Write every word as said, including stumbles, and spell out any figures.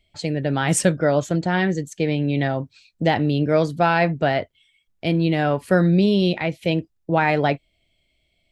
watching the demise of girls. Sometimes it's giving, you know, that Mean Girls vibe. But, and, you know, for me, I think why I like